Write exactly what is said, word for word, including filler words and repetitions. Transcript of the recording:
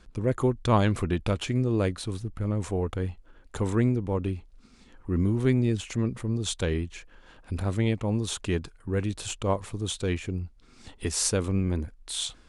The record time for detaching the legs of the pianoforte, covering the body, removing the instrument from the stage, and having it on the skid ready to start for the station is seven minutes.